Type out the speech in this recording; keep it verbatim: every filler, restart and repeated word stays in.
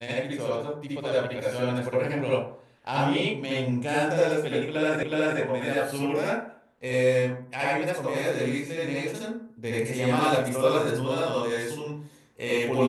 Netflix o otro tipo de aplicaciones. Por ejemplo, a mí me encantan las películas, películas de comedia absurda. Eh, hay una comedia de Leslie Nielsen de, que se llama La pistola desnuda, donde es un eh,